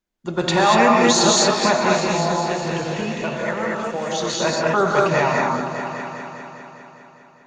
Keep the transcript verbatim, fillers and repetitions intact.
The battalion was subsequently involved in the defeat of Arab forces at Kerbikal.